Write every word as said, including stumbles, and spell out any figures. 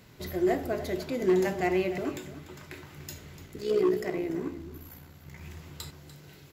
வச்சுக்கோங்க. குறைச்சி வச்சுட்டு இது நல்லா கரையட்டும். ஜீனி வந்து கரையணும்.